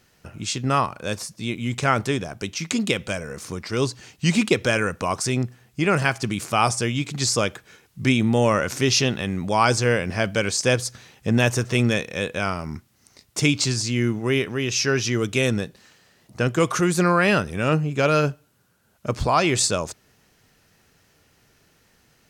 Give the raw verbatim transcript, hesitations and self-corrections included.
You should not. That's you, you can't do that. But you can get better at foot drills. You could get better at boxing. You don't have to be faster. You can just like be more efficient and wiser and have better steps. And that's a thing that um, teaches you, re- reassures you again that don't go cruising around. You know, you gotta apply yourself.